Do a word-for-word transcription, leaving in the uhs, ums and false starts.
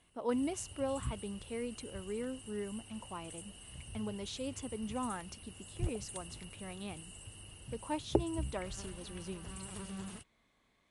But when Miss Brill had been carried to a rear room and quieted, and when the shades had been drawn to keep the curious ones from peering in, the questioning of Darcy was resumed.